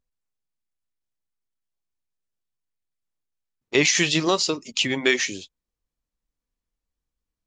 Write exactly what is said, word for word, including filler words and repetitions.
beş yüz yıl nasıl? iki bin beş yüz.